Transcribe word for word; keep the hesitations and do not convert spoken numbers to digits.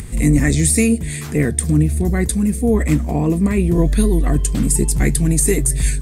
And as you see, they are twenty-four by twenty-four, and all of my Euro pillows are twenty-six by twenty-six.